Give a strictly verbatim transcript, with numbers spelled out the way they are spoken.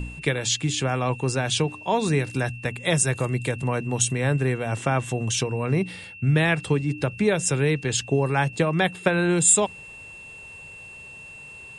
sikeres kisvállalkozások azért lettek ezek, amiket majd most mi Endrével fel fogunk sorolni, mert hogy itt a piacra lépés korlátja a megfelelő szak